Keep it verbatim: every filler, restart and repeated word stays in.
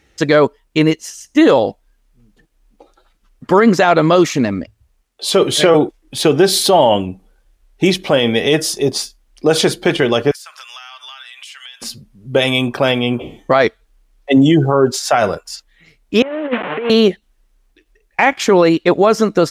ago, and it still brings out emotion in me. So, so, so this song he's playing, it's, it's, let's just picture it like it's something loud, a lot of instruments banging, clanging. Right. And you heard silence. In the, actually, it wasn't the